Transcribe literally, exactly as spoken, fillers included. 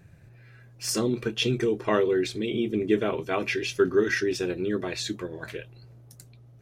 Some pachinko parlors may even give out vouchers for groceries at a nearby supermarket.